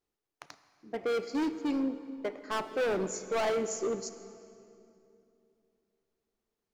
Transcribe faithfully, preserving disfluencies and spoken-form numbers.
But if you think that happens, why is would